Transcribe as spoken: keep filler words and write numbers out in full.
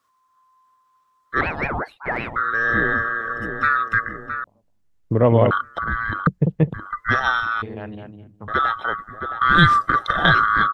برافو عليك. يعني يعني